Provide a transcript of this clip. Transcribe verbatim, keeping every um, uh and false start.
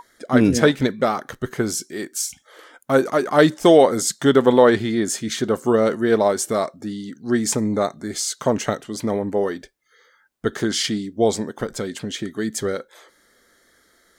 I'm yeah. taking it back because it's. I, I, I thought, as good of a lawyer he is, he should have re- realised that the reason that this contract was null and void because she wasn't the correct age when she agreed to it.